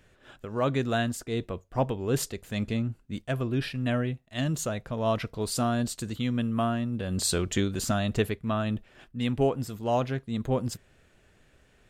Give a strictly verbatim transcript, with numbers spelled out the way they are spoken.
The rugged landscape of probabilistic thinking, the evolutionary and psychological sides to the human mind, and so too the scientific mind, the importance of logic, the importance of